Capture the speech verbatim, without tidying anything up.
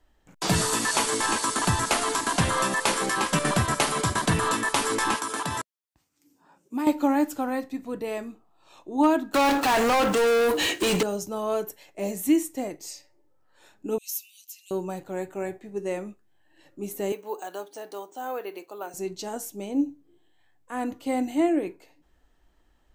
My correct, correct people, them. What God cannot do, it does not existed. No, no, my correct, correct people, them. Mister Ibu adopted daughter, whether they call her say Jasmine, and Ken Henrik